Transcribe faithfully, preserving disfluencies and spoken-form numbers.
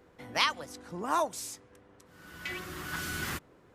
That was close.